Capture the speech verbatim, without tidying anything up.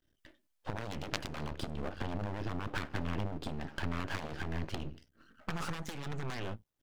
เพราะว่าอย่างที่ปัจจุบันเรากินอยู่อะใครไม่รู้ว่าสามารถผัดคะน้าได้มันกินอะคะน้าไทยคะน้าจีนเอามาคะน้าจีนแล้วมันทำไมเหรอ